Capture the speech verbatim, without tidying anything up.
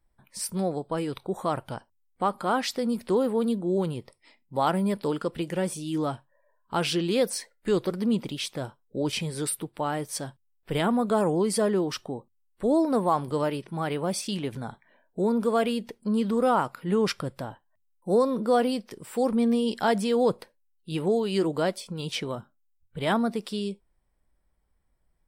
Снова поет кухарка. Пока что никто его не гонит. Барыня только пригрозила. А жилец Петр Дмитриевич-то очень заступается. Прямо горой за Лешку. «Полно вам, — говорит Марья Васильевна. Он, говорит, не дурак, Лешка-то. Он, говорит, форменный адиот. Его и ругать нечего. Прямо-таки